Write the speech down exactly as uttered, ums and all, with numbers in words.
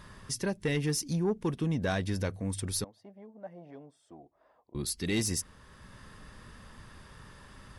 estratégias e oportunidades da construção civil na região sul. Os treze